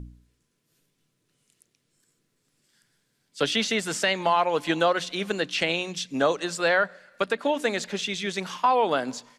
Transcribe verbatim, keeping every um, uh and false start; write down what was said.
So she sees the same model. If you'll notice, even the change note is there. But the cool thing is because she's using HoloLens,